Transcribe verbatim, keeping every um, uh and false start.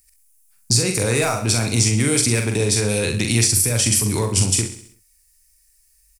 Zeker, ja. Er zijn ingenieurs die hebben deze, de eerste versies van die Orbison chip